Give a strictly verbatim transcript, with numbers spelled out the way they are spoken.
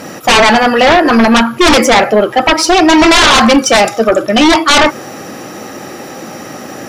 സാധാരണ നമ്മള് നമ്മള് മത്തിയാണ് ചേർത്ത് കൊടുക്കുക. പക്ഷെ നമ്മൾ ആദ്യം ചേർത്ത് കൊടുക്കണം ഈ അര